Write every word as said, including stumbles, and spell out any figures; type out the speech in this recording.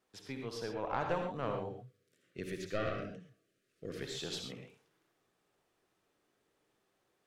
Because people say, well, I don't know if it's God or if it's just me.